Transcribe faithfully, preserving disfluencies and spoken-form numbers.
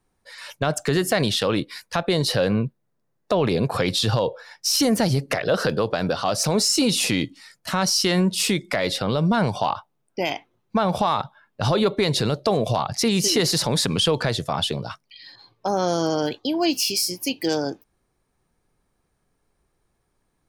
然后可是在你手里它变成豆莲葵之后，现在也改了很多版本。好，从戏曲它先去改成了漫画，对，漫画然后又变成了动画，这一切是从什么时候开始发生的、啊？呃，因为其实这个